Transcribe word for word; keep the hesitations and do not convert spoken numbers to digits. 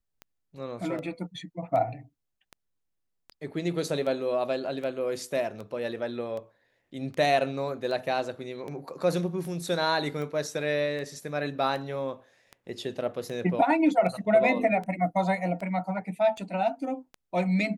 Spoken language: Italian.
No, no, È un certo. oggetto che si può fare. E quindi questo a livello, a vel- a livello esterno, poi a livello interno della casa, quindi um, co- cose un po' più funzionali, come può essere sistemare il bagno, eccetera, poi se ne Il può bagno, guarda, parlare un'altra sicuramente è volta. la prima cosa, è la prima cosa che faccio. Tra l'altro, ho in mente